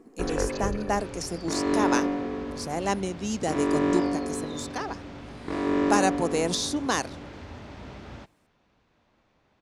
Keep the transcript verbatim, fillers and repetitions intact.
el estándar que se buscaba, o sea, la medida de conducta que se buscaba para poder sumar